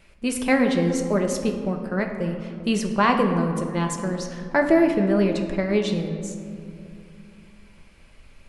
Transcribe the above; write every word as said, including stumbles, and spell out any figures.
These carriages, or to speak more correctly, these wagon loads of maskers, are very familiar to Parisians.